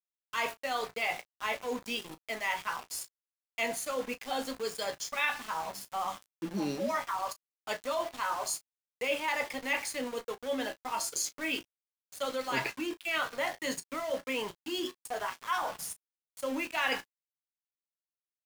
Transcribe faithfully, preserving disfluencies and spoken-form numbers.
I fell dead. I O D'd in that house. And so because it was a trap house, uh, mm-hmm. a whorehouse, a dope house, they had a connection with the woman across the street. So they're like, okay. we can't let this girl bring heat to the house. So we got to